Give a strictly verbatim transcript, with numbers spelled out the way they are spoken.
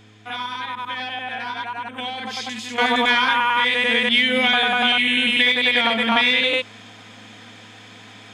She was not you as you think of me.